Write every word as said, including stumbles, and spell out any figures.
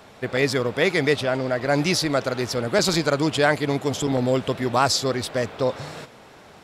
dei paesi europei che invece hanno una grandissima tradizione. Questo si traduce anche in un consumo molto più basso rispetto